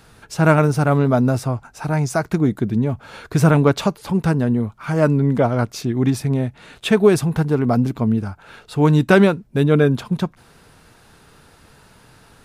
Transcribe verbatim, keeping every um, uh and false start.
사랑하는 사람을 만나서 사랑이 싹트고 있거든요. 그 사람과 첫 성탄 연휴 하얀 눈과 같이 우리 생애 최고의 성탄절을 만들 겁니다. 소원이 있다면 내년엔 청첩